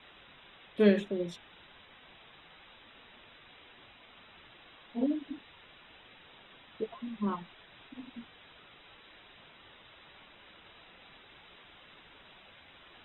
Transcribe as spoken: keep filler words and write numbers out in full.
对，是的，是的。哦，哇，